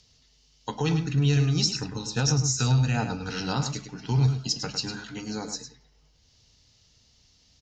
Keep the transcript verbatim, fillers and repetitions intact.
Покойный премьер-министр был связан с целым рядом гражданских, культурных и спортивных организаций.